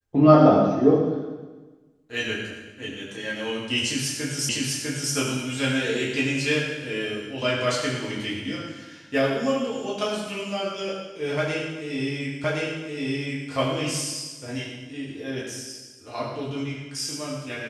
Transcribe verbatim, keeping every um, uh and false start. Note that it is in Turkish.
Bunlar da artıyor. Elbette, elbette. Yani o geçim sıkıntısı, geçim sıkıntısı da bunun üzerine eklenince e, olay başka bir boyuta gidiyor. Ya umarım o tarz durumlarda e, hani e, hani e, kalmayız. Hani e, evet haklı olduğum bir kısım var yani